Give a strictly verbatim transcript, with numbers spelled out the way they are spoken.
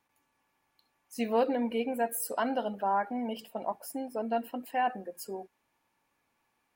Sie wurden im Gegensatz zu anderen Wagen nicht von Ochsen, sondern von Pferden gezogen.